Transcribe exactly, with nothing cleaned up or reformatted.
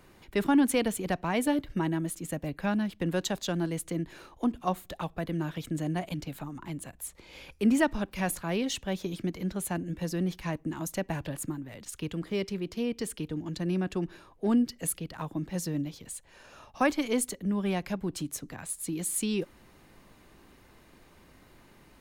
Wir freuen uns sehr, dass ihr dabei seid. Mein Name ist Isabel Körner, ich bin Wirtschaftsjournalistin und oft auch bei dem Nachrichtensender N T V im Einsatz. In dieser Podcast-Reihe spreche ich mit interessanten Persönlichkeiten aus der Bertelsmann-Welt. Es geht um Kreativität, es geht um Unternehmertum und es geht auch um Persönliches. Heute ist Nuria Kabuti zu Gast. Sie ist C E O.